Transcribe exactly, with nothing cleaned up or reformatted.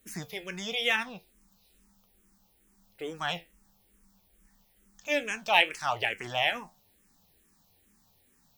สื่อเพลงวันนี้หรือยังรู้ไหมเรื่องนั้นกลายเป็นข่าวใหญ่ไปแล้ว